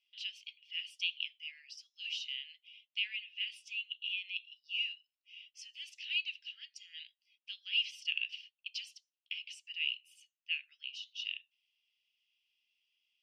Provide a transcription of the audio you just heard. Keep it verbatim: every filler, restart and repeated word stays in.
just investing in their solution, they're investing in you. So this kind of content, the life stuff, it just expedites that relationship.